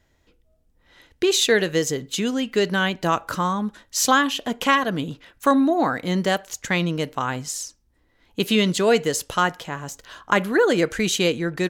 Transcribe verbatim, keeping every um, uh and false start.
Be sure to visit juliegoodnight.com slash academy for more in-depth training advice. If you enjoyed this podcast, I'd really appreciate your good